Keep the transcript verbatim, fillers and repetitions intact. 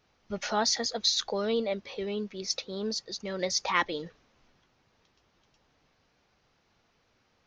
The process of scoring and pairing these teams is known as tabbing.